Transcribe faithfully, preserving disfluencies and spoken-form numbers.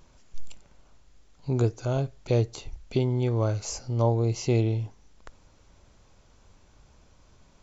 гта пять пеннивайз новые серии